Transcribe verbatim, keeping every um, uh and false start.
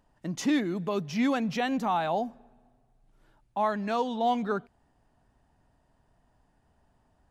And two, both Jew and Gentile are no longer